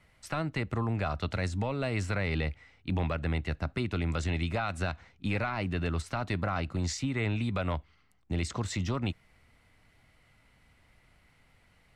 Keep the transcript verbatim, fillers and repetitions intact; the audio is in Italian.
Stante e prolungato tra Hezbollah e Israele, i bombardamenti a tappeto, l'invasione di Gaza, i raid dello Stato ebraico in Siria e in Libano, negli scorsi giorni